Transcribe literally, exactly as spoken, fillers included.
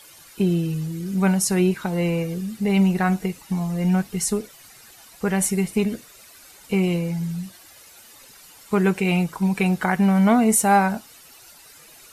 Y bueno, soy hija de, de inmigrantes como del norte-sur, por así decirlo. Eh, por lo que como que encarno, ¿no? Esa,